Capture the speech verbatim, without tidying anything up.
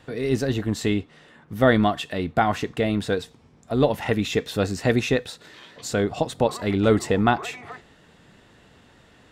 It is, as you can see, very much a battleship game, so it's a lot of heavy ships versus heavy ships. So Hotspot's a low tier match.